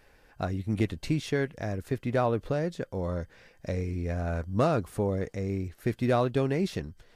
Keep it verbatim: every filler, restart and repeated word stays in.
Uh, you can get a T-shirt at a fifty dollar pledge or a uh, mug for a fifty dollar donation.